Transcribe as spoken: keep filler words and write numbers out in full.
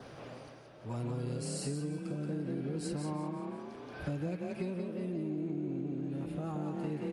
ونيسرك لليسرى فذكر إن نفعت